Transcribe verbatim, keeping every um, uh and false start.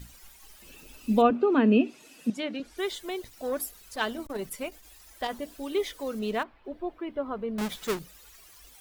বর্তমানে যে refreshment course চালু হয়েছে তাতে পুলিশ কর্মীরা উপকৃত হবেন নিশ্চয়ই।